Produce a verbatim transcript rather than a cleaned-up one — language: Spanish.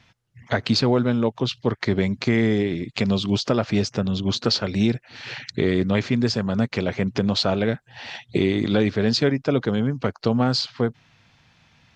Aquí se vuelven locos porque ven que, que nos gusta la fiesta, nos gusta salir, eh, no hay fin de semana que la gente no salga. Eh, la diferencia ahorita, lo que a mí me impactó más fue